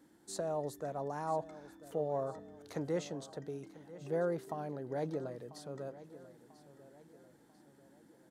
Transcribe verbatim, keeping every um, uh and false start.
cells that allow for conditions to be very finely regulated so that